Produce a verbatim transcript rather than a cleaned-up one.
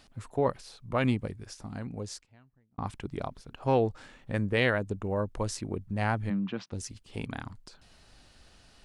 Of course, Bunny by this time was scampering off to the opposite hole, and there at the door Pussy would nab him just as he came out.